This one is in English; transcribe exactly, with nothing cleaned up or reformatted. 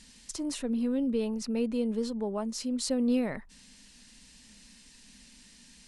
Distance from human beings made the Invisible One seem so near.